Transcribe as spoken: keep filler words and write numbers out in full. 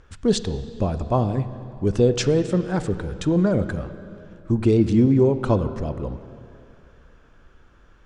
Bristol, by the by, with their trade from Africa to America, who gave you your color problem.